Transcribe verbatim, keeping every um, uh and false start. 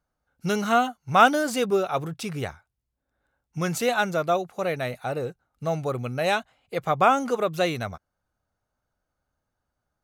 नोंहा मानो जेबो आब्रुथि गैया? मोनसे आनजादआव फरायनाय आरो नम्बर मोन्नाया एफाबां गोब्राब जायो नामा?